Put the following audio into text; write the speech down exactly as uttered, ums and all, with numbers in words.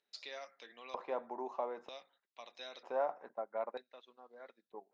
Askea, teknologia burujabetza, parte hartzea eta gardentasuna behar ditugu.